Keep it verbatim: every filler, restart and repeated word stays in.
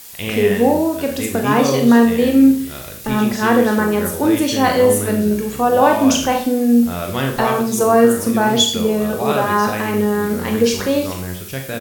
Okay, wo gibt es Bereiche in meinem Leben, ähm, gerade wenn man jetzt unsicher ist, wenn du vor Leuten sprechen ähm, sollst zum Beispiel oder eine, ein Gespräch